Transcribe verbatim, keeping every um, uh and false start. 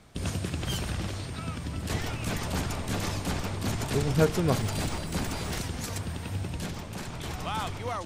Irgendwas halt zu machen. Wow, you are